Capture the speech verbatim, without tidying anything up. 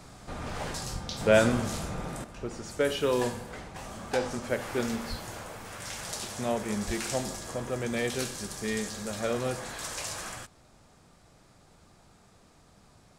Then, with a special disinfectant, it's now been decontaminated, you see in the helmet.